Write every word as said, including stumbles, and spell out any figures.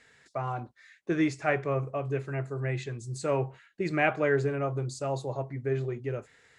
respond to these type of, of different informations. And so these map layers in and of themselves will help you visually get a